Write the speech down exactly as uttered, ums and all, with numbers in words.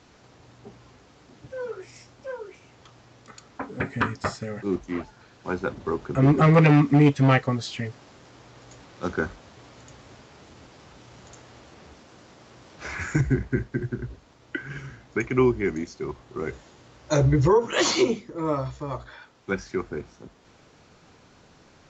Okay, it's Sarah. Oh, geez. Why is that broken? I'm, I'm gonna mute the mic on the stream. Okay. They can all hear me still, right? Uh, before... oh, fuck. Bless your face.